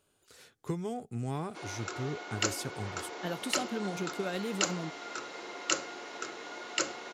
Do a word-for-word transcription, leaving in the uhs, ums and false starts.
Comment, moi, je peux investir en bourse? Alors tout simplement, je peux aller voir mon